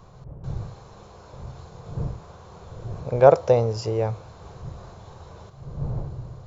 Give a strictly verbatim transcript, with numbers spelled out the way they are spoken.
гортензия